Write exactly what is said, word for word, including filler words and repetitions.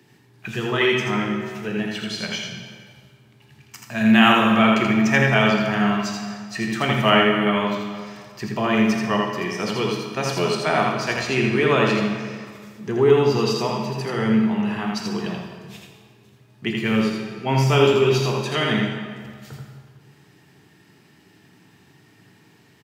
a delay time for the next recession. And now they're about giving ten thousand pounds to twenty-five year olds to buy into properties. That's what it's, that's what it's about. It's actually realizing the wheels are starting to turn on the hamster wheel. Because once those wheels stop turning,